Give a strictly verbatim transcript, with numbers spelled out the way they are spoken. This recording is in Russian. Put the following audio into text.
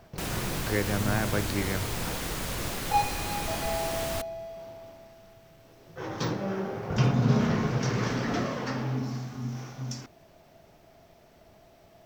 Кровяная богиня.